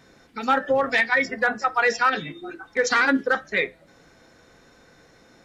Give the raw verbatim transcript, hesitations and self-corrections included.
कमर तोड़ महंगाई से जनता परेशान है, किसान त्रस्त है।